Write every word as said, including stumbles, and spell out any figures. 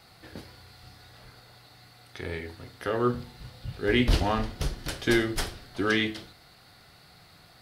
Okay, my cover. Ready? One, two, three.